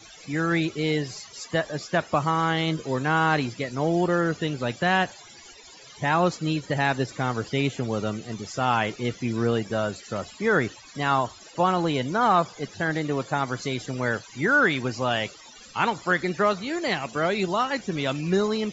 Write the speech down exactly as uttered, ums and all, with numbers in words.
Fury is ste- a step behind or not. He's getting older, things like that. Callis needs to have this conversation with him and decide if he really does trust Fury. Now, funnily enough, it turned into a conversation where Fury was like, I don't freaking trust you now, bro. You lied to me a million